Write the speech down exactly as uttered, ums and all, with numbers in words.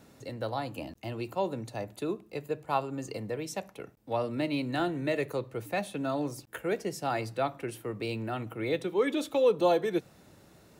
in the ligand, and we call them type two if the problem is in the receptor. While many non-medical professionals criticize doctors for being non-creative, or you just call it diabetes,